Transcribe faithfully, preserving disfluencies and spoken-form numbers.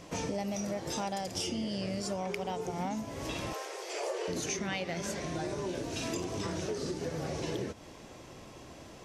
lemon ricotta cheese or whatever. Let's try this.